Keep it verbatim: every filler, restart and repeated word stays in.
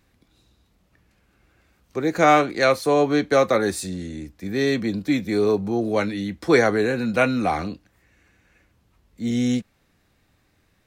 不哩卡耶稣要表达的是，伫咧面对着无愿意配合的咱咱人，伊